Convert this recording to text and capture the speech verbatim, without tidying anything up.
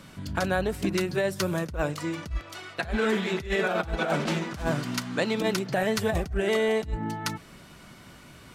And I know feel the best for my body. I know you live about me. Many, many times where I pray,